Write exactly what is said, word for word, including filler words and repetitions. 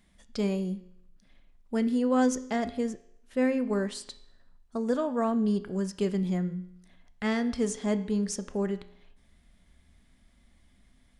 day, when he was at his very worst, a little raw meat was given him, and his head being supported,